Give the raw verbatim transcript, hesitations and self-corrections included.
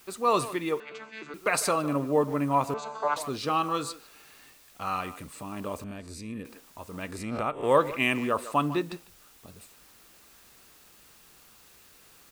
as well as video, best-selling and award-winning authors across the genres. Uh, you can find Author Magazine at author magazine dot org, and we are funded by the